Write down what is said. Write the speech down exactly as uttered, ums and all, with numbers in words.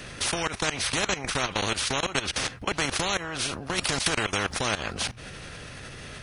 For Thanksgiving, travel has slowed as would-be flyers reconsider their plans.